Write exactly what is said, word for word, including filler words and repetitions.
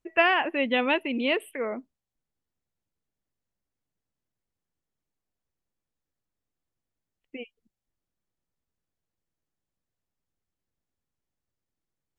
Está, se llama Siniestro. Sí,